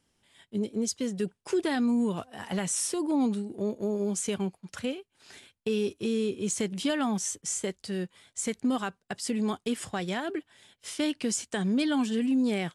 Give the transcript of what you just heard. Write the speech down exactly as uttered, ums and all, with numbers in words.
une, une espèce de coup d'amour à la seconde où on, on, on s'est rencontrés. Et, et, et cette violence, cette, cette mort absolument effroyable fait que c'est un mélange de lumière